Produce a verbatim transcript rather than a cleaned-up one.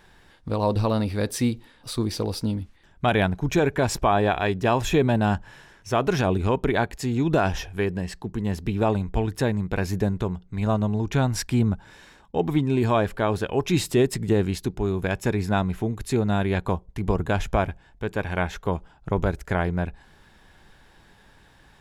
veľa odhalených vecí súviselo s nimi. Marian Kučerka spája aj ďalšie mená. Zadržali ho pri akcii Judáš v jednej skupine s bývalým policajným prezidentom Milanom Lučanským. Obvinili ho aj v kauze Očistec, kde vystupujú viacerí známi funkcionári ako Tibor Gašpar, Peter Hraško, Robert Krajmer.